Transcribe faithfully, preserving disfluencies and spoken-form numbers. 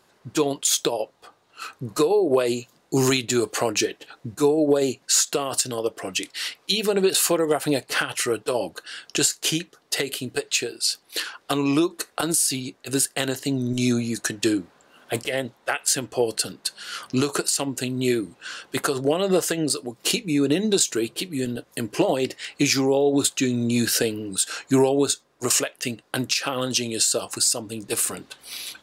don't stop. Go away, redo a project. Go away, start another project. Even if it's photographing a cat or a dog, just keep taking pictures and look and see if there's anything new you can do. Again, that's important. Look at something new, because one of the things that will keep you in industry, keep you in, employed, is you're always doing new things. You're always reflecting and challenging yourself with something different.